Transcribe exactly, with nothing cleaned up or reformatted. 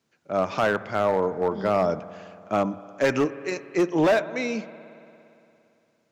uh, higher power or God. Um, it, it, it let me